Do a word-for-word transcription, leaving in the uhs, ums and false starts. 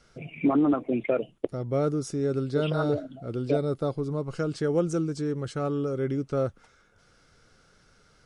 مننه کوم سر. آباد اوسې عادل جان. عادل جان تا خو زما په خیال چې اول ځل چې مشال ریډیو ته